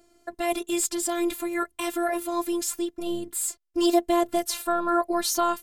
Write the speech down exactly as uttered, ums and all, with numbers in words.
Our bed is designed for your ever-evolving sleep needs. Need a bed that's firmer or softer?